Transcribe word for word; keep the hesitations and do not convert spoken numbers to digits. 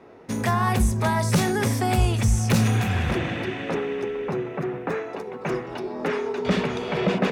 Got splashed in the face.